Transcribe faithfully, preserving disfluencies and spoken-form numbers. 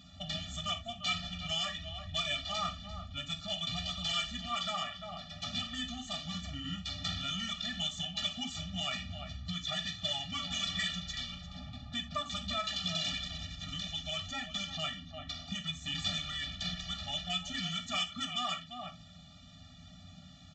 สำหรับพวกนายคนร้ายมาแอบบ้านและจะเข้ามาทำอันตรายที่บ้านได้ควรมีโทรศัพท์มือถือและเลือกให้เหมาะสมกับผู้สูงวัยเพื่อใช้ติดต่อเมื่อเกิดเหตุฉุกเฉินติดตั้งสัญญาณโทรหรืออุปกรณ์แจ้งเตือนภัยที่เป็นเสียงไซเรนเพื่อขอความช่วยเหลือจากเพื่อนบ้าน